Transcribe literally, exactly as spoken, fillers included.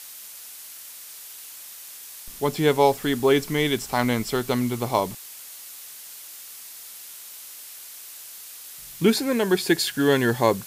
Once you have all three blades made, it's time to insert them into the hub. Loosen the number six screw on your hub